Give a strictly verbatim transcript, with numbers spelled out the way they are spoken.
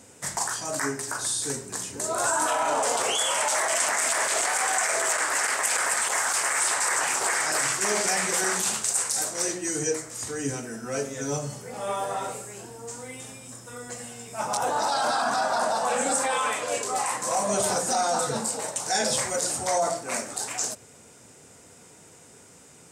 hundred signatures. And Bill Mengers, I believe you hit three hundred, right, Bill? Uh, three thirty-five. Who's counting? Almost a thousand. That's what Clark does.